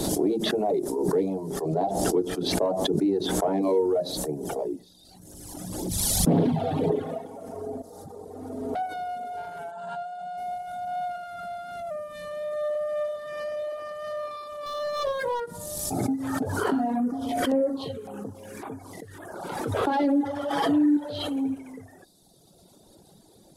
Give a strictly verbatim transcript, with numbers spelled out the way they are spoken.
We tonight will bring him from that which was thought to be his final resting place. I am searching. I am searching.